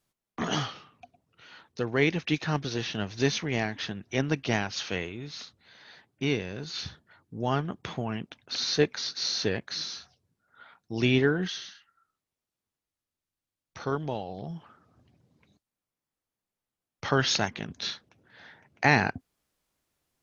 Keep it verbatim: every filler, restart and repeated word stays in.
the rate of decomposition of this reaction in the gas phase is one point six six liters per mole per second at